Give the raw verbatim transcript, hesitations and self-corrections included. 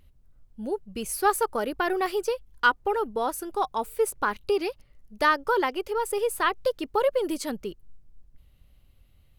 ମୁଁ ବିଶ୍ୱାସ କରିପାରୁ ନାହିଁ ଯେ ଆପଣ ବସ୍‌ଙ୍କ ଅଫିସ୍ ପାର୍ଟିରେ ଦାଗ ଲାଗିଥିବା ସେହି ସାର୍ଟଟି କିପରି ପିନ୍ଧିଛନ୍ତି।